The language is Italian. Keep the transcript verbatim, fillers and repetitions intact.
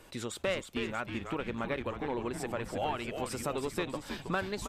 sospetti, addirittura che magari qualcuno lo volesse fare fuori, che fosse stato costretto, ma nessuno